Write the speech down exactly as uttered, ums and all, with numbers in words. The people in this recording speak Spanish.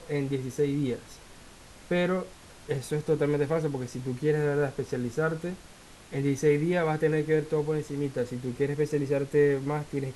en dieciséis días. Pero eso es totalmente falso, porque si tú quieres de verdad especializarte, en dieciséis días vas a tener que ver todo por encimita. Si tú quieres especializarte más, tienes